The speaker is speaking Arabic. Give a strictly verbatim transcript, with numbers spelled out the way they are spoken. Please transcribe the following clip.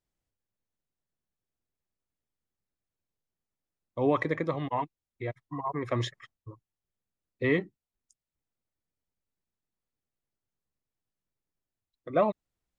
هو كده كده هم عمي، يعني هم عمي فمش هيفرق. ايه؟ لا،